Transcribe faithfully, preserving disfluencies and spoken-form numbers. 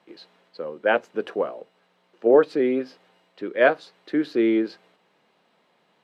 C's. So that's the twelve. Four C's, two F's, two C's,